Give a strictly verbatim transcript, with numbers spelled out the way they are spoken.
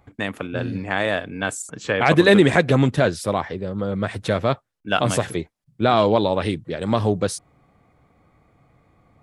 اثنين في النهاية الناس شايفة. عاد الأنمي حقه ممتاز صراحة، إذا ما حد شافه لا أنصح فيه. لا والله رهيب يعني، ما هو بس